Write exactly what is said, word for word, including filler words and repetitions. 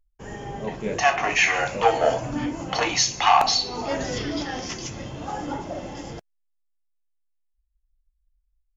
Okay. Temperature normal. Please pass.